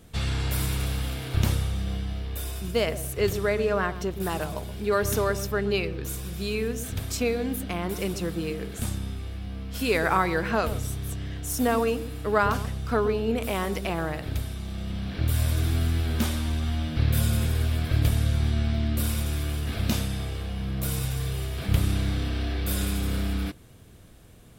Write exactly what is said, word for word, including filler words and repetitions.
This is Radioactive Metal, your source for news, views, tunes, and interviews. Here are your hosts, Snowy, Rock, Corrine, and Aaron.